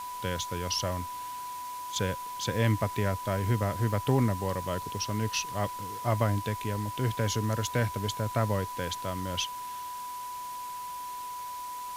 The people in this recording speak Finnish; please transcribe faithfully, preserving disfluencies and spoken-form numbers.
suhteesta, jossa on se, se empatia tai hyvä, hyvä tunnevuorovaikutus on yksi avaintekijä, mutta yhteisymmärrys tehtävistä ja tavoitteista on myös